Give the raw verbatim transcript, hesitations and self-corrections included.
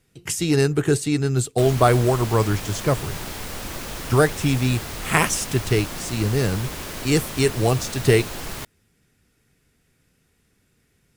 C N N because C N N is owned by Warner Brothers Discovery. DirecTV has to take C N N if it wants to take